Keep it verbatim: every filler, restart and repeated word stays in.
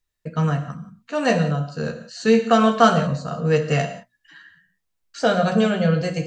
行かないかな。去年の夏、スイカの種をさ、植えて、そしたらなんかニョロニョロ出てき